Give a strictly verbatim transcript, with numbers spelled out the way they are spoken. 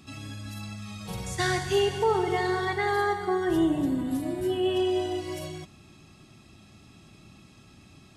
साथी पुराना कोई